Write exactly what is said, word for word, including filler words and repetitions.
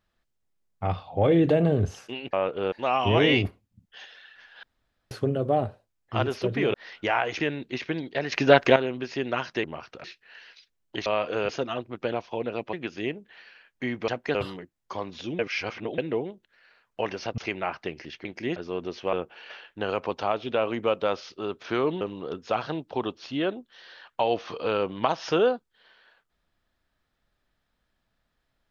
Ahoi Dennis. Hm, Äh, äh, na, Jo, hoi, ist wunderbar. Wie alles geht's bei supi, oder? dir? Ja, ich bin, ich bin ehrlich gesagt gerade ein bisschen nachdenklich. Ich, ich war äh, gestern Abend mit meiner Frau eine Reportage gesehen über, ich habe ähm, Konsum schaffende Umwendung und das hat extrem nachdenklich geklingt. Also das war eine Reportage darüber, dass äh, Firmen ähm, Sachen produzieren auf äh, Masse